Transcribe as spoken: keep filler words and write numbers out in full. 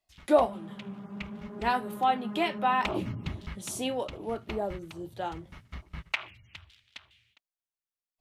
Gone. Now I can finally get back and see what, what the others have done.